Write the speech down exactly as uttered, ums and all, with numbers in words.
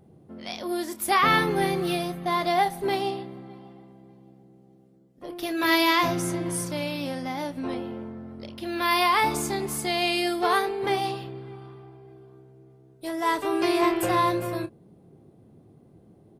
There was a time when you thought of me. Look in my eyes and say you love me. Look in my eyes and say you want me. Your love only had time for me.